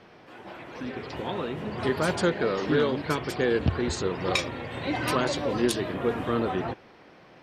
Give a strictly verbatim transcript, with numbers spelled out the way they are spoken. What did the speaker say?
It's quality. If I took a real complicated piece of uh, classical music and put in front of you,